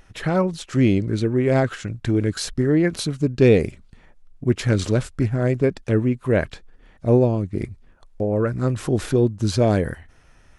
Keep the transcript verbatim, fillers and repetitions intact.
A child's dream is a reaction to an experience of the day which has left behind it a regret, a longing, or an unfulfilled desire.